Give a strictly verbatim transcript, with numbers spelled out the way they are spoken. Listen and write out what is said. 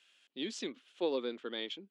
You seem full of information.